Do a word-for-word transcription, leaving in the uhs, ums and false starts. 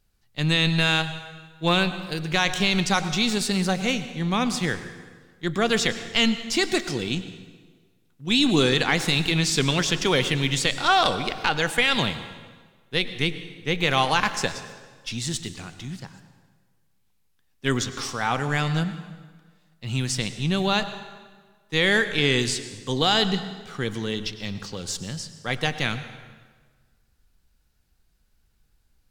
And then uh, one, the guy came and talked to Jesus, and he's like, hey, your mom's here. Your brother's here. And typically, we would, I think, in a similar situation, we just say, oh, yeah, they're family. They, they, they get all access. Jesus did not do that. There was a crowd around them, and he was saying, you know what? There is blood privilege and closeness. Write that down.